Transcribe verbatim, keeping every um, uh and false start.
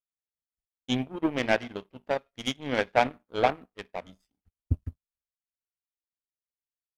ingurumenari lotuta Pirinioetan lan eta bizi.